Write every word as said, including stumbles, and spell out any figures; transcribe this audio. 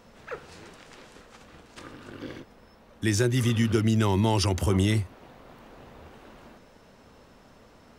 Les individus dominants mangent en premier,